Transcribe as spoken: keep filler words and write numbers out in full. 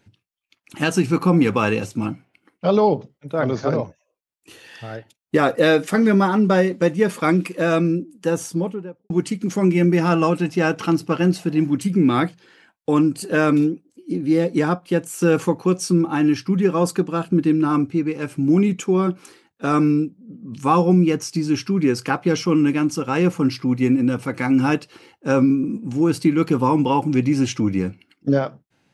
Herzlich willkommen, ihr beide erstmal. Hallo. Guten Tag. Hallo. Hallo. Hi. Ja, äh, fangen wir mal an bei, bei dir, Frank. Ähm, das Motto der Boutiquenfonds GmbH lautet ja Transparenz für den Boutiquenmarkt. Und ähm, wir, ihr habt jetzt äh, vor kurzem eine Studie rausgebracht mit dem Namen P B F Monitor. Ähm, warum jetzt diese Studie? Es gab ja schon eine ganze Reihe von Studien in der Vergangenheit. Ähm, wo ist die Lücke? Warum brauchen wir diese Studie? Ja,